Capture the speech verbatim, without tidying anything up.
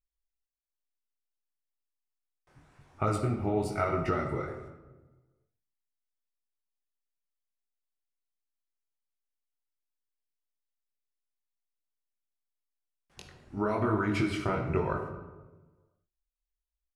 Husband pulls out of driveway. Robber reaches front door.